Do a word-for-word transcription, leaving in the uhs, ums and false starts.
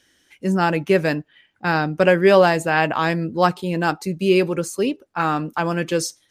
is not a given. Um, but I realize that I'm lucky enough to be able to sleep. Um, I want to just